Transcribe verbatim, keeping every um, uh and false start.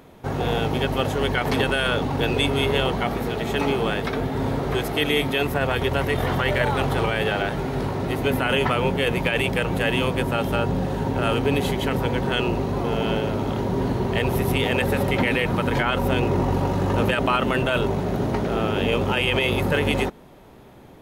विगत वर्षों में काफ़ी ज़्यादा गंदी हुई है और काफ़ी सैनिटेशन भी हुआ है, तो इसके लिए एक जन सहभागिता से एक सफाई कार्यक्रम चलवाया जा रहा है, जिसमें सारे विभागों के अधिकारी कर्मचारियों के साथ साथ विभिन्न शिक्षण संगठन, एनसीसी, एनएसएस के कैडेट, पत्रकार संघ, व्यापार मंडल एवं आईएमए, इस तरह की